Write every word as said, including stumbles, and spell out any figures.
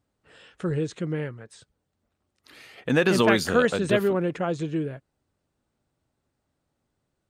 for his commandments. And that is In always fact, curses a, a different... everyone who tries to do that.